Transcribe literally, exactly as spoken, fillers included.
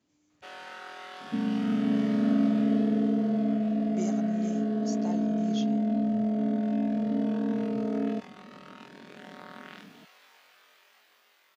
Бедные стали ниже.